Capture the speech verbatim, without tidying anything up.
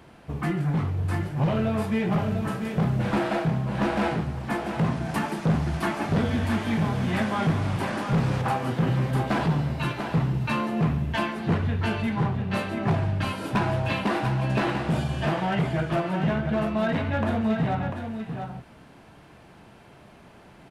Hello, hello, Jamaica, Jamaica, Jamaica, Jamaica.